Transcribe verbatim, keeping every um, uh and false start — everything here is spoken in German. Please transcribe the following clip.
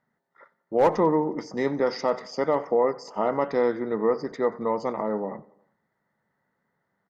Waterloo ist neben der Stadt Cedar Falls Heimat der University of Northern Iowa.